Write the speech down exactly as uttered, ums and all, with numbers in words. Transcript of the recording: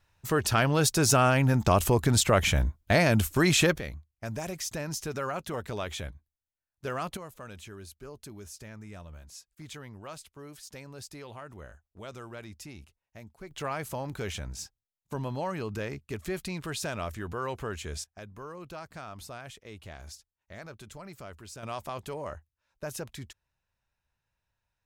For timeless design and thoughtful construction, and free shipping, and that extends to their outdoor collection. Their outdoor furniture is built to withstand the elements, featuring rust-proof stainless steel hardware, weather-ready teak, and quick-dry foam cushions. For Memorial Day, get fifteen percent off your Burrow purchase at burrow dot com slash acast, and up to twenty-five percent off outdoor. That's up to